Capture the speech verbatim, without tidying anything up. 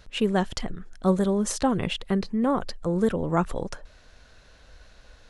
She left him, a little astonished and not a little ruffled.